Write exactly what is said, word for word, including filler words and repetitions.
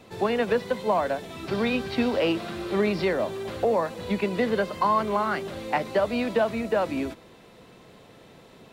Buena Vista, Florida, three two eight three zero. Or you can visit us online at w w w